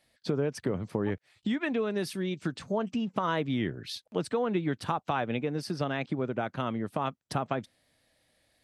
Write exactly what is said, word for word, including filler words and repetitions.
So that's going for you. You've been doing this, Reed, for twenty-five years. Let's go into your top five. And again, this is on AccuWeather dot com. Your top five